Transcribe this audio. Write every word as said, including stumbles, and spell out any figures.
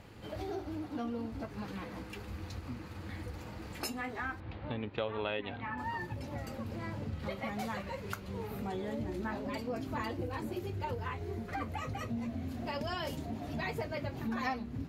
lông lông tập mặt này ngay á này niệm châu từ đây nhỉ mày ơi mày mày vừa phải thì bác sĩ thích cầu ai cầu ơi chị bác xem đây tập thằng